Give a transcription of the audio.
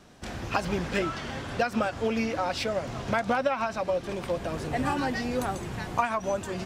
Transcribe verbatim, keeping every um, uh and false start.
has been paid. That's my only assurance. My brother has about twenty-four thousand. And how much do you have? I have one twenty.